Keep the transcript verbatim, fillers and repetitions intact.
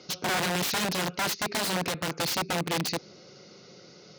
Les programacions artístiques en què participen principalment